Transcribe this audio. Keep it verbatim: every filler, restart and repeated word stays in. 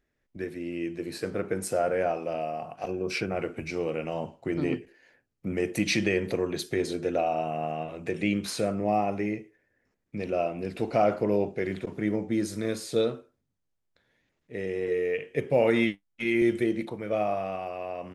devi, devi sempre pensare alla- allo scenario peggiore, no? Mm. Quindi mettici dentro le spese della, dell'I N P S annuali nella- nel tuo calcolo per il tuo primo business e, e poi vedi come va,